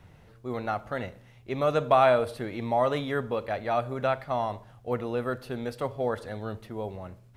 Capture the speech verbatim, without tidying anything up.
We will not print it. Email the bios to emarley yearbook at yahoo dot com or deliver to Mister Horst in room two oh one.